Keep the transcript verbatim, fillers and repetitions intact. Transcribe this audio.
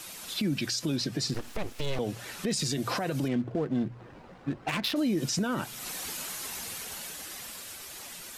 huge exclusive. This is a big deal. This is incredibly important. Actually, it's not.